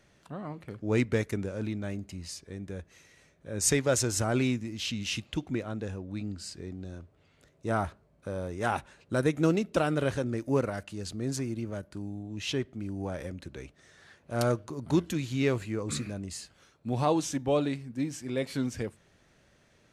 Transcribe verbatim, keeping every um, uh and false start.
Oh, okay. Way back in the early nineties. And uh, uh, Seva Sazali, she, she took me under her wings. And uh, yeah, uh, yeah. Laat ek nou nie tranrig in my oor raak nie, as mense hierdie wat who shaped me who I am today. Uh, good to hear of you, Osinanis. Muhau Siboli, these elections have